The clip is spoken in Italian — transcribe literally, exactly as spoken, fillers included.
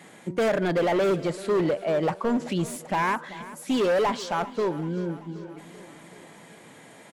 all'interno della legge sulla eh, confisca si è lasciato un